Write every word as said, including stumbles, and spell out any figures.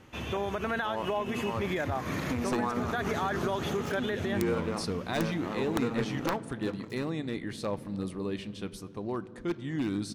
तो मतलब मैंने आज व्लॉग भी शूट नहीं किया था, तो मैंने सोचा कि आज व्लॉग शूट कर लेते हैं. So as you alien, as you don't forgive, you alienate yourself from those relationships that the Lord could use